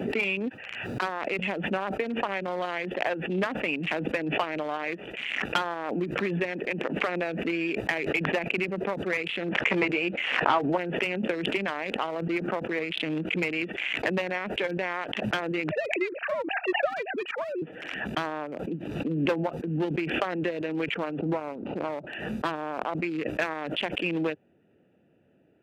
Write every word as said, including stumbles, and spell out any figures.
testing. Uh, it has not been finalized, as nothing has been finalized. Uh, we present in front of the uh, Executive Appropriations Committee uh, Wednesday and Thursday night, all of the appropriation committees, and then after that, uh, the Executive decides which ones um, the, will be funded and which ones won't. So uh, I'll be uh, checking with